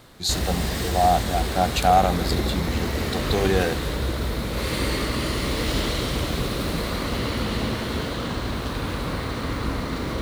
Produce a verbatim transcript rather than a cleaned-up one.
že se tam dělá nějaká čára mezi tím, že toto je